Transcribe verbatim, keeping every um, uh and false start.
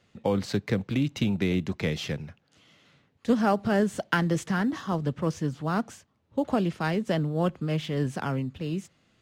also completing their education. To help us understand how the process works, who qualifies and what measures are in place,